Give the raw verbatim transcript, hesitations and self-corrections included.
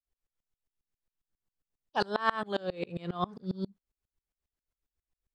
ชั้นล่างเลย อย่างเงี้ยเนาะ อืม